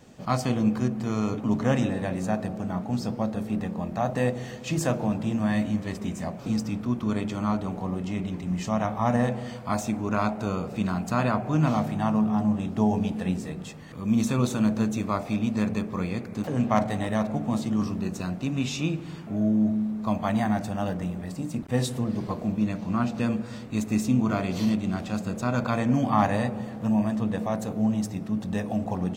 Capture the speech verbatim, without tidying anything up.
astfel încât lucrările realizate până acum să poată fi decontate și să continue investiția. Institutul Regional de Oncologie din Timișoara are asigurat finanțarea până la finalul anului două mii treizeci. Ministerul Sănătății va fi lider de proiect în parteneriat cu Consiliul Județean Timiș și cu Compania Națională de Investiții. Vestul, după cum bine cunoaștem, este singura regiune din această țară care nu are în momentul de față un institut de oncologie.